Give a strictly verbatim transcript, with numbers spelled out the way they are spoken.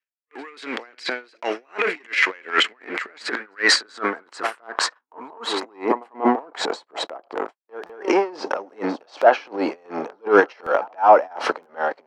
Rosenblatt says a lot of Yiddish writers were interested in racism and its effects, mostly from a Marxist perspective. There, there is, a, in, especially in literature about African American